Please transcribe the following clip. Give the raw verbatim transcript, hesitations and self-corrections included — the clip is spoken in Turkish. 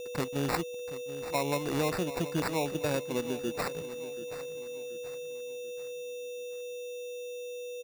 teknolojik anlamda iyi olsa da çok kötü olduğu bir hayat olabilir diye düşünüyorum.